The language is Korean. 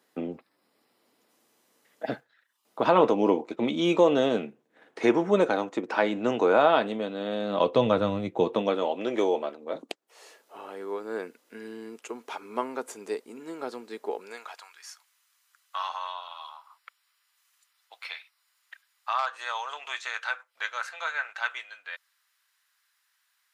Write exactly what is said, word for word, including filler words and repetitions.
음. 그 하나만 더 물어볼게. 그럼 이거는 대부분의 가정집에 다 있는 거야? 아니면은 어떤 가정은 있고 어떤 가정은 없는 경우가 많은 거야? 아 이거는 음, 좀 반반 같은데 있는 가정도 있고 없는 가정도 있어. 아, 오케이. 아, 이제 어느 정도 이제 답, 내가 생각하는 답이 있는데.